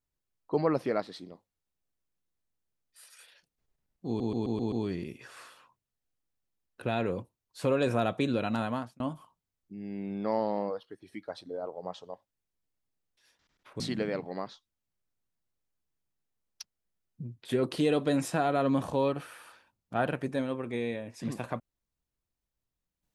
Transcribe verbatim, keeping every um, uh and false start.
¿Cómo lo hacía el asesino? Uy, claro. Solo les da la píldora, nada más, ¿no? No especifica si le da algo más o no. Si le da algo más. Yo quiero pensar a lo mejor. A ver, repítemelo porque se me está escapando.